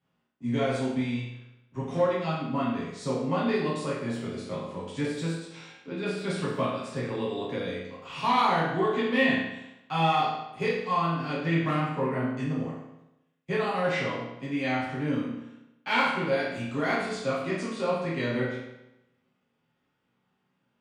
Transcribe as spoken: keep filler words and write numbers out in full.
You guys will be recording on Monday. So Monday looks like this for this fella, folks. Just, just, just, just for fun, let's take a little look at a hard-working man. Uh, hit on uh, Dave Brown's program in the morning. Hit on our show in the afternoon. After that, he grabs his stuff, gets himself together,